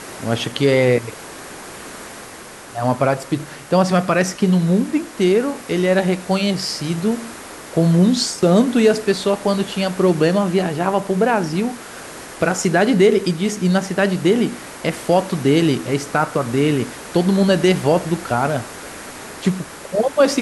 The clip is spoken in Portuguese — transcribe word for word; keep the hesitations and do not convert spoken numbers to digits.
Eu acho que é, é uma parada espírita. Então, assim, mas parece que no mundo inteiro ele era reconhecido como um santo e as pessoas, quando tinha problema, viajavam pro Brasil, pra cidade dele. E, diz, e na cidade dele é foto dele, é estátua dele, todo mundo é devoto do cara. Tipo, como esse